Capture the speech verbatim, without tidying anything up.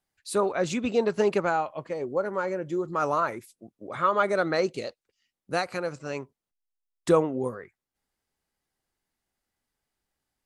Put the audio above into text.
So as you begin to think about, okay, what am I going to do with my life? How am I going to make it? That kind of thing. Don't worry.